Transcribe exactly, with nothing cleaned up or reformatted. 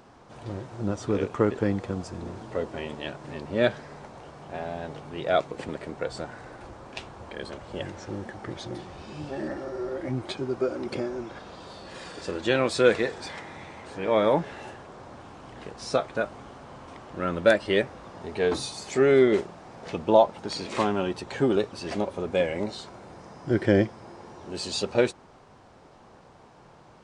Yeah, and that's where the propane comes in. Propane, yeah, in here, and the output from the compressor goes in here. So the compressor into the burn can. So the general circuit, the oil gets sucked up around the back here. It goes through the block. This is primarily to cool it. This is not for the bearings. Okay. This is supposed to